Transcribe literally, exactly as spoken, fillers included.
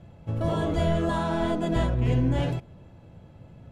For there lie the napkin neck